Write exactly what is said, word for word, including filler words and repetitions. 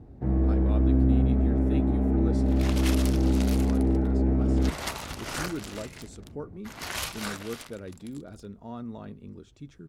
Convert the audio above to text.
Hi, Bob the Canadian here. Thank you for listening to this podcast. If you would like to support me in the work that I do as an online English teacher,